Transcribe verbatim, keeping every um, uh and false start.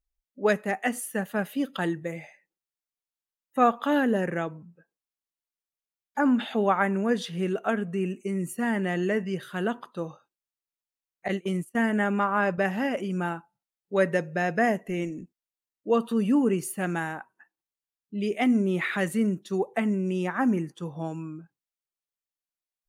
وتأسف في قلبه، فقال الرب: أمحو عن وجه الأرض الإنسان الذي خلقته، الإنسان مع بهائم ودبابات وطيور السماء، لأني حزنت أني عملتهم.